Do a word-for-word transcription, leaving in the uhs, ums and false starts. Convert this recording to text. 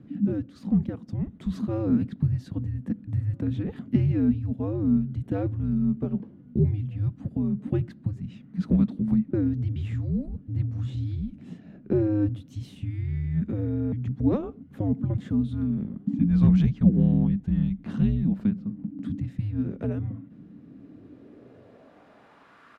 Euh, tout sera en carton, tout sera euh, exposé sur des, éta- des étagères et euh, il y aura euh, des tables euh, par, au milieu pour, euh, pour exposer. Qu'est-ce qu'on va trouver ? euh, Des bijoux, des bougies, euh, du tissu, euh, du bois, enfin plein de choses. Euh... C'est des objets qui auront été créés en fait. Tout est fait euh, à la main.